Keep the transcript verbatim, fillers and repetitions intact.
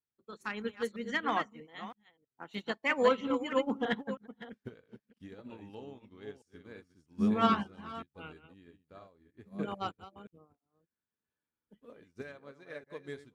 Eu tô saindo de dois mil e dezenove, né? A gente até hoje não virou um ano. Que ano longo esse, né? Esses longos anos de pandemia e tal. Não, não, não. Pois é, mas é começo